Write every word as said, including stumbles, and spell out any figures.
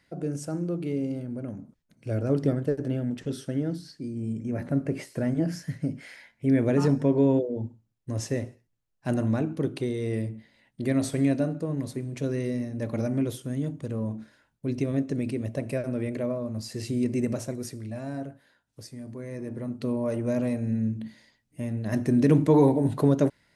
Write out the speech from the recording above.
Pensando que, bueno, la verdad últimamente he tenido muchos sueños y, y bastante extraños y me parece un Ah, poco, no sé, anormal porque yo no sueño tanto, no soy mucho de, de acordarme los sueños, pero últimamente me, que- me están quedando bien grabados. No sé si a ti te pasa algo similar o si me puede de pronto ayudar en, en a entender un poco cómo, cómo está.